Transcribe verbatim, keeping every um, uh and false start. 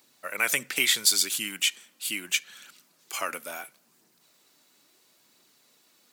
And I think patience is a huge, huge part of that.